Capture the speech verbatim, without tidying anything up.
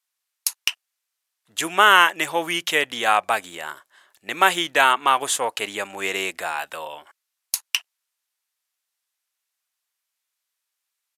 Jumaa niho weekend yambagia. Nĩ mahinda ma gũcokeria mwĩrĩ ngatho.